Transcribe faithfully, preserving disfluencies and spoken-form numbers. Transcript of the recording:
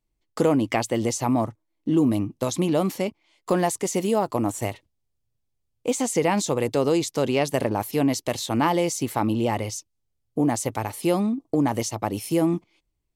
Crónicas del desamor, Lumen, dos mil once, con las que se dio a conocer. Esas serán sobre todo historias de relaciones personales y familiares. Una separación, una desaparición